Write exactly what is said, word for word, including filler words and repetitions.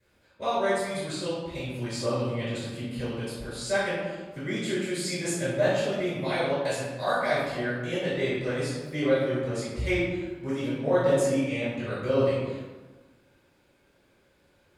While write speeds were still painfully slow, looking at just a few kilobits per second, the researchers see this eventually being viable as an archived here in a database, theoretically replacing tape with even more density and durability.